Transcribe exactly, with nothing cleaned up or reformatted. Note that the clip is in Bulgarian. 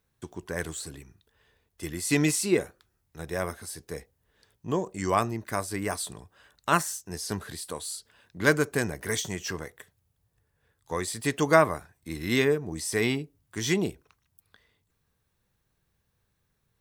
тук от Ерусалим. Ти ли си Месия? Надяваха се те. Но Йоан им каза ясно: аз не съм Христос. Гледате на грешния човек. Кой си ти тогава? Илия, Мойсей? Кажи ни.